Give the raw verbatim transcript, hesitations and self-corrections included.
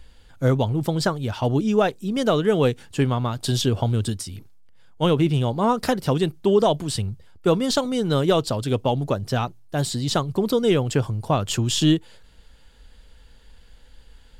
而网络风向也毫不意外，一面倒的认为这位妈妈真是荒谬至极。网友批评哦，妈妈开的条件多到不行，表面上面呢要找这个保姆管家，但实际上工作内容却横跨了厨师、